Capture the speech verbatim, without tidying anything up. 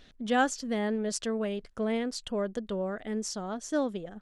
Just then Mister Waite glanced toward the door and saw Sylvia.